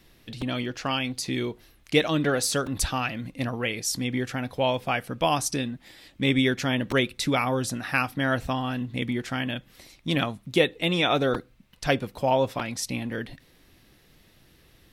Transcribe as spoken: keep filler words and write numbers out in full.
You know, you're trying to get under a certain time in a race. Maybe you're trying to qualify for Boston. Maybe you're trying to break two hours in the half marathon. Maybe you're trying to, you know, get any other type of qualifying standard.